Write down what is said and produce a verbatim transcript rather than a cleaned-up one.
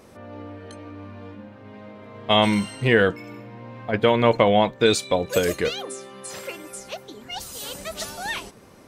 Um, here. I don't know if I want this, but I'll take it.